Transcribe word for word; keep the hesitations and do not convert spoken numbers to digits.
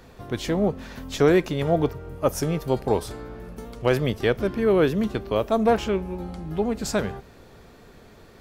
Почему человеки не могут оценить вопрос? Возьмите это пиво, возьмите то, а там дальше думайте сами.